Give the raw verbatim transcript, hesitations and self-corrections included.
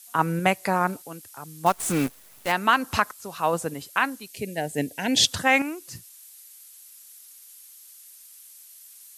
am Meckern und am Motzen. Der Mann packt zu Hause nicht an, die Kinder sind anstrengend.